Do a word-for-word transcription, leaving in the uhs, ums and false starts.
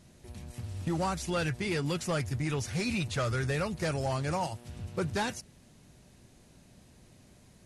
If you watch Let It Be, it looks like the Beatles hate each other. They don't get along at all. But that's